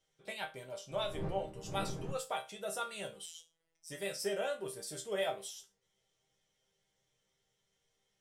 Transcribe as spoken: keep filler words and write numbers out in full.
Tem apenas nove pontos, mas duas partidas a menos. Se vencer ambos esses duelos,